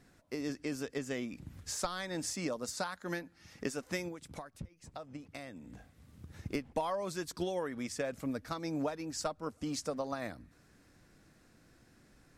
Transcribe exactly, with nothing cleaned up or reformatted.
is, is, is a sign and seal. The sacrament is a thing which partakes of the end. It borrows its glory, we said, from the coming wedding supper feast of the Lamb.